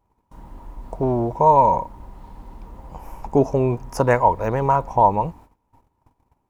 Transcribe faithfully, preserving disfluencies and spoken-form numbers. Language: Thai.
กูก็กูคงแสดงออกได้ไม่มากพอมั้ง